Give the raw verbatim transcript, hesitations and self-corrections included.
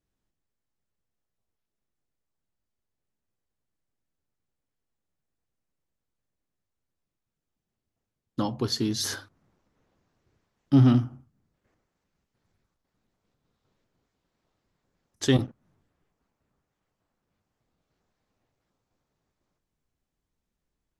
No, pues sí. es- Ujú. Sí,